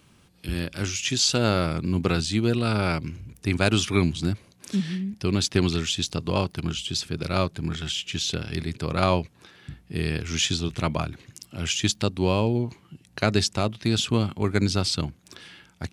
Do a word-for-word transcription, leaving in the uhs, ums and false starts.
É, a justiça no Brasil, ela tem vários ramos, né? Uhum. Então nós temos a justiça estadual, temos a justiça federal, temos a justiça eleitoral, é, justiça do trabalho. A justiça estadual, cada estado tem a sua organização. Aqui